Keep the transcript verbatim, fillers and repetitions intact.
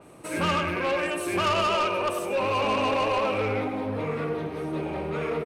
Sacro il sacro suol